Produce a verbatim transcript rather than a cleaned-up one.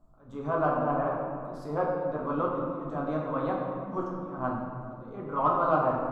ਅਜਿਹਾ ਲੱਗਦਾ ਹੈ ਕਿ ਸਿਹਤ ਕੇਂਦਰ ਵੱਲੋਂ ਦਿੱਤੀਆਂ ਜਾਂਦੀਆਂ ਦਵਾਈਆਂ ਖਤਮ ਹੋ ਚੁੱਕੀਆਂ ਹਨ ਅਤੇ ਇਹ ਡਰਾਉਣ ਵਾਲਾ ਹੈ।